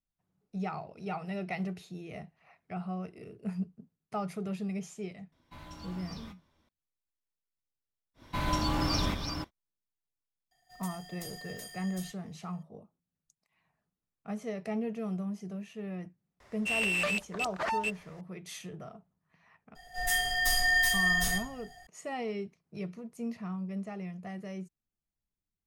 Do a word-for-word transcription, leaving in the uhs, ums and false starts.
咬咬那个甘蔗皮，然后呃到处都是那个蟹，有点啊，对的对的，甘蔗是很上火，而且甘蔗这种东西都是跟家里人一起唠嗑的时候会吃的。啊，然后现在也不经常跟家里人待在一起。